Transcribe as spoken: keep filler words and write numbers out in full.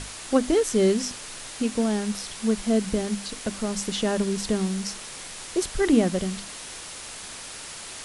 What this is, he glanced, with head bent across the shadowy stones, is pretty evident.